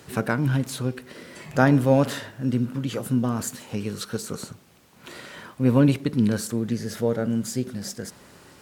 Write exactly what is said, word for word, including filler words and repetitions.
Vergangenheit zurück. Dein Wort, in dem du dich offenbarst, Herr Jesus Christus. Und wir wollen dich bitten, dass du dieses Wort an uns segnest, dass